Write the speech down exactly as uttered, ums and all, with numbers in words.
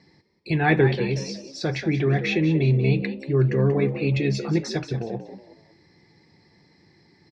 In either case, such redirection may make your doorway pages unacceptable.